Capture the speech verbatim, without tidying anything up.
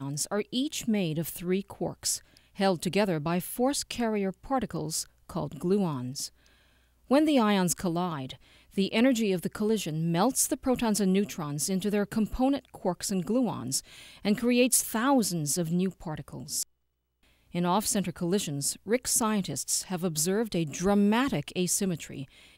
ions are each made of three quarks, held together by force carrier particles called gluons. When the ions collide, the energy of the collision melts the protons and neutrons into their component quarks and gluons and creates thousands of new particles. In off-center collisions, R I C scientists have observed a dramatic asymmetry